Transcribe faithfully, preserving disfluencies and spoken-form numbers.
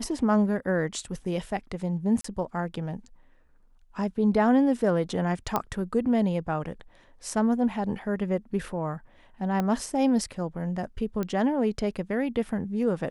Missus Munger urged with the effect of invincible argument. "I've been down in the village, and I've talked to a good many about it. Some of them hadn't heard of it before, and I must say, Miss Kilburn, that people generally take a very different view of it